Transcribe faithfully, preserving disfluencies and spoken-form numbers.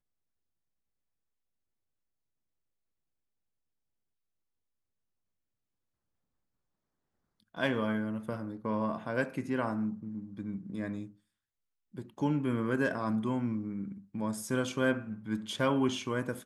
ايوه ايوه انا فاهمك. هو حاجات كتير عن بن- يعني بتكون بمبادئ عندهم مؤثرة شوية، بتشوش شوية